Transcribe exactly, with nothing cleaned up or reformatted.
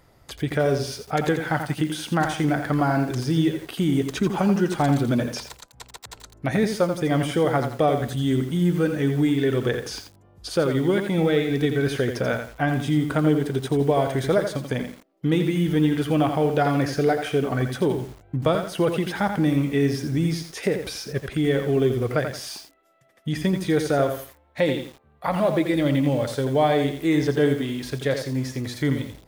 It's because I don't have to keep smashing that Command Z key two hundred times a minute. Now here's something I'm sure has bugged you even a wee little bit. So you're working away in Adobe Illustrator and you come over to the toolbar to select something. Maybe even you just want to hold down a selection on a tool. But what keeps happening is these tips appear all over the place. You think to yourself, hey, I'm not a beginner anymore, so why is Adobe suggesting these things to me?